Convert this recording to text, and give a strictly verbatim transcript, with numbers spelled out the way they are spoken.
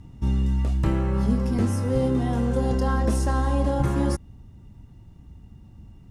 You can swim in the dark side of your